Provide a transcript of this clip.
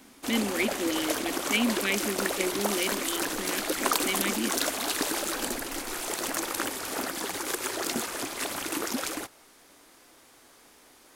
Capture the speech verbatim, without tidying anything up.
Men were equalized by the same vices as they will later on, perhaps by the same ideas.